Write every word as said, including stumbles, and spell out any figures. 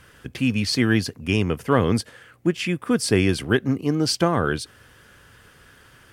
The T V series Game of Thrones, which you could say is written in the stars.